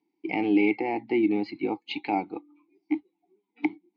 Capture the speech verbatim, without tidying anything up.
and later at the University of Chicago.